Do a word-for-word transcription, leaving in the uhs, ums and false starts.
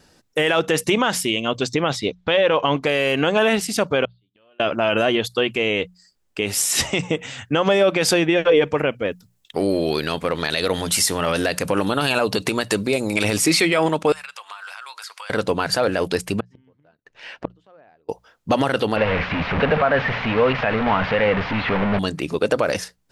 El autoestima sí, en autoestima sí, pero aunque no en el ejercicio, pero yo, la, la verdad yo estoy que, que sí. No me digo que soy Dios y es por respeto. Uy, no, pero me alegro muchísimo, la verdad, que por lo menos en la autoestima estés bien. En el ejercicio ya uno puede retomarlo, es algo que se puede retomar, ¿sabes? La autoestima es importante. Pero tú sabes algo, vamos a retomar el ejercicio. ¿Qué te parece si hoy salimos a hacer ejercicio en un momentico? ¿Qué te parece?